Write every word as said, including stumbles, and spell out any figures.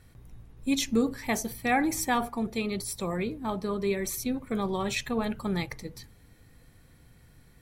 Each book has a fairly self-contained story, although they are still chronological and connected.